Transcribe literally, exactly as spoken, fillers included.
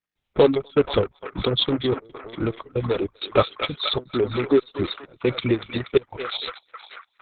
Pendant ce temps, dans son bureau, le colonel Sparks semble négocier avec les différences.